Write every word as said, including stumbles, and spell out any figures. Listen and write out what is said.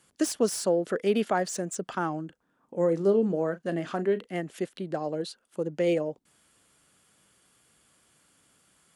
This was sold for eighty-five cents a pound, or a little more than one hundred fifty dollars for the bale.